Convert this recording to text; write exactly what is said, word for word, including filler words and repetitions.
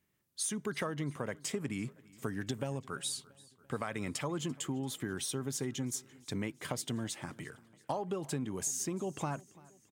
Supercharging productivity for your developers. Providing intelligent tools for your service agents to make customers happier. All built into a single platform.